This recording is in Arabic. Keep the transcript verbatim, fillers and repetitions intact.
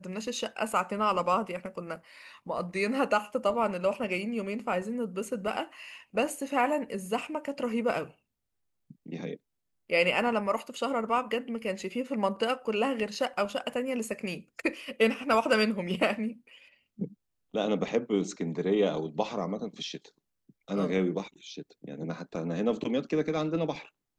قدمناش الشقة ساعتين على بعض، يعني احنا كنا مقضيينها تحت طبعا، اللي هو احنا جايين يومين فعايزين نتبسط بقى. بس فعلا الزحمة كانت رهيبة قوي. دي حقيقة. يعني انا لما رحت في شهر اربعة بجد ما كانش فيه في المنطقة كلها غير شقة وشقة تانية اللي ساكنين ان احنا واحدة منهم يعني. لا انا بحب اسكندريه او البحر عامه في الشتاء. انا اه. غاوي بحر في الشتاء، يعني انا حتى انا هنا في دمياط كده كده عندنا بحر.